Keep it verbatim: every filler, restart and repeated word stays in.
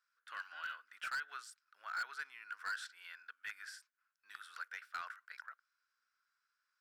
turmoil. Detroit was, when I was in university, and the biggest news was like they filed for bankruptcy.